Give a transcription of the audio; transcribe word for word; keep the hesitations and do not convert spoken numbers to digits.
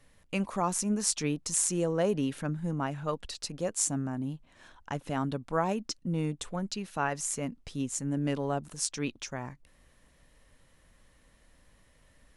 In crossing the street to see a lady from whom I hoped to get some money, I found a bright, new twenty-five cent piece in the middle of the street track.